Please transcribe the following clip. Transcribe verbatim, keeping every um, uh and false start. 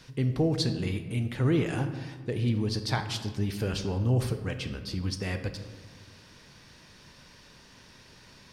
Importantly, in Korea, that he was attached to the First Royal Norfolk Regiment. He was there, but